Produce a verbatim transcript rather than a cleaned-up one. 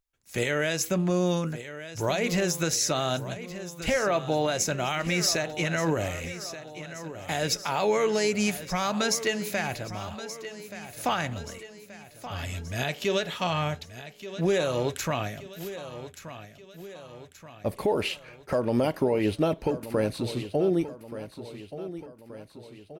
Fair as the moon, as bright, the moon as the sun, as the terrible sun, as an army set in array. As Our Lady promised in Fatima, finally, my Immaculate Heart will triumph. Of course, Cardinal McElroy is not Pope Francis's only.